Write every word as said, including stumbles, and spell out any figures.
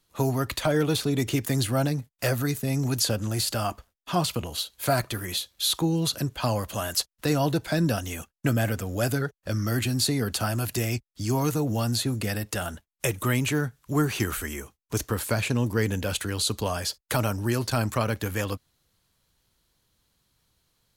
who work tirelessly to keep things running, everything would suddenly stop. Hospitals, factories, schools, and power plants, they all depend on you. No matter the weather, emergency, or time of day, you're the ones who get it done. At Grainger, we're here for you with professional-grade industrial supplies. Count on real-time product availability.